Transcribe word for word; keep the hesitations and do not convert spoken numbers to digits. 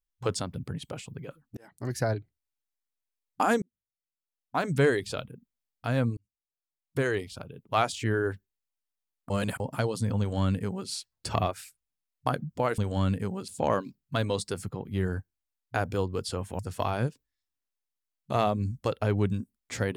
put something pretty special together. Yeah, I'm excited. I'm, I'm very excited. I am very excited. Last year, when I wasn't the only one, it was tough. My only one, it was far my most difficult year at BuildWitt so far, the five. Um, but I wouldn't trade